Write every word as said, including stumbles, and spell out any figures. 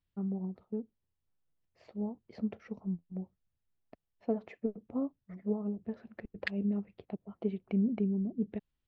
amour entre eux, soit ils sont toujours amoureux. C'est-à-dire tu peux pas voir la personne que tu as aimée, avec qui tu as partagé des, des moments hyper